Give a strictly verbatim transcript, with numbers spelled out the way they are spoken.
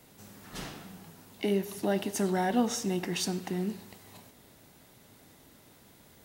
If, like, it's a rattlesnake or something.